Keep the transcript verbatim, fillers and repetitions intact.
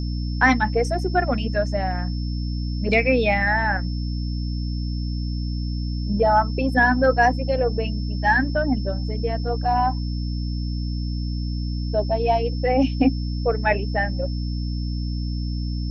Además que eso es súper bonito, o sea, mira que ya, ya van pisando casi que los veintitantos, entonces ya toca, toca ya irte formalizando.